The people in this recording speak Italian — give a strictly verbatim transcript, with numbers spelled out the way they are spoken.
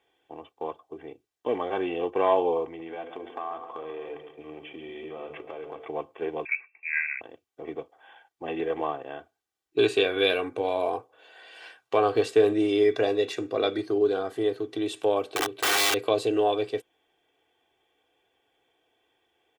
uno sport così. Poi magari lo provo, mi diverto un sacco e non ci vado a giocare quattro volte, tre volte, eh, capito? Mai dire mai, eh. Sì, sì, è vero, un po', un po' una questione di prenderci un po' l'abitudine, alla fine tutti gli sport, tutte le cose nuove che